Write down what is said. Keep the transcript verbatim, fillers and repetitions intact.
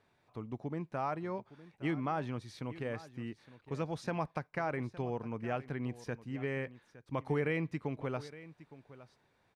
il documentario, io immagino si siano chiesti cosa possiamo attaccare intorno di altre iniziative insomma coerenti con quella